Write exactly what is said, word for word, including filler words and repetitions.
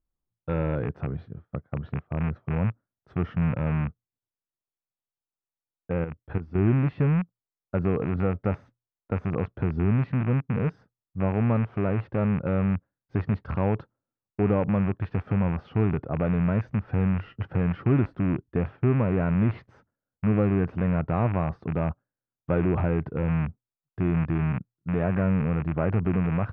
Äh, jetzt habe ich fuck, habe ich den Faden jetzt verloren. Zwischen, ähm äh, Persönlichem, also da dass dass es aus persönlichen Gründen ist, warum man vielleicht dann, ähm, sich nicht traut oder ob man wirklich der Firma was schuldet. Aber in den meisten Fällen sch Fällen schuldest du der Firma ja nichts, nur weil du jetzt länger da warst oder weil du halt, ähm, den den Lehrgang oder die Weiterbildung gemacht